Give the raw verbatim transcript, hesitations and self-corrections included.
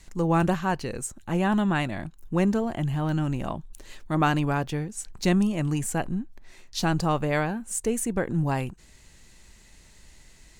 LaWanda Hodges, Ayana Miner, Wendell and Helen O'Neill, Romani Rogers, Jimmy and Lee Sutton, Chantal Vera, Stacey Burton White,